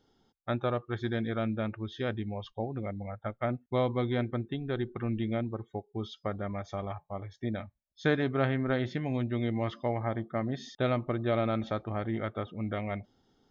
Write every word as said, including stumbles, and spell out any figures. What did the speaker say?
antara Presiden Iran dan Rusia di Moskow dengan mengatakan bahwa bagian penting dari perundingan berfokus pada masalah Palestina. Said Ibrahim Raisi mengunjungi Moskow hari Kamis dalam perjalanan satu hari atas undangan